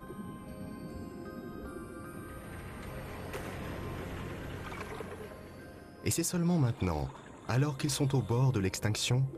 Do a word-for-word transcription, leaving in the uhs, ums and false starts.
Et c'est seulement maintenant, alors qu'ils sont au bord de l'extinction,